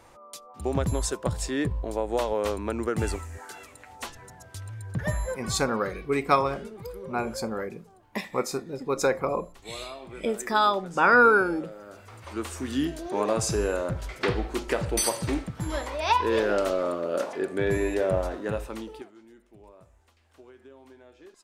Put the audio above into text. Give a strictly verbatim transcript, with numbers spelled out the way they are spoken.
Bon, maintenant c'est parti, on va voir euh, ma nouvelle maison. Incinerated. What do you call that? Not incinerated. What's it, what's that called? It's called burned. Le fouillis, voilà, c'est il euh, y a beaucoup de cartons partout. Et, euh, et mais il y a, y a la famille qui est venue pour, pour aider à emménager.